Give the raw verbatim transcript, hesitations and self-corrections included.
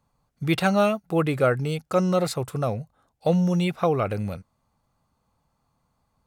बिथाङा ब'डीगार्डनि कन्नड़ सावथुनाव अम्मूनि फाव लादोंमोन।